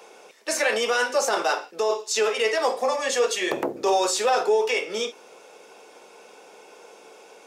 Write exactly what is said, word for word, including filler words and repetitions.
ですからにばんとさんばんどっちを入れてもこの文章中動詞は合計に